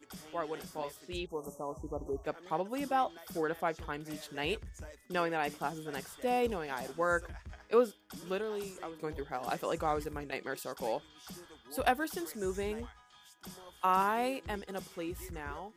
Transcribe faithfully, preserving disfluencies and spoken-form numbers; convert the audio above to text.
or I wouldn't fall asleep, or if I fell asleep, I'd wake up probably about four to five times each night, knowing that I had classes the next day, knowing I had work. It was literally, I was going through hell. I felt like I was in my nightmare circle. So ever since moving, I am in a place now